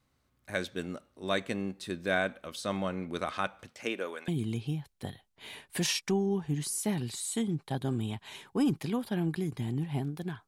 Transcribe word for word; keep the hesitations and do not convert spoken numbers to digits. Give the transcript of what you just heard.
has been likened to that of someone with a hot potato in möjligheter. Förstå hur sällsynta de är och inte låta dem glida en ur händerna.